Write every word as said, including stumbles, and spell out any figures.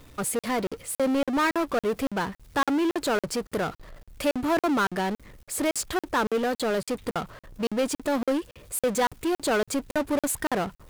ମସିହାରେ ସେ ନିର୍ମାଣ କରିଥିବା ତାମିଲ ଚଳଚ୍ଚିତ୍ର ଥେଭର ମାଗାନ ଶ୍ରେଷ୍ଠ ତାମିଲ ଚଳଚ୍ଚିତ୍ର ବିବେଚିତ ହୋଇ ସେ ଜାତୀୟ ଚଳଚ୍ଚିତ୍ର ପୁରସ୍କାର